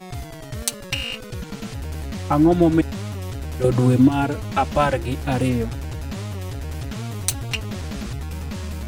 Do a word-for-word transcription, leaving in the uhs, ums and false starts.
Ang'o momiyo dwe mar apar gi ariyo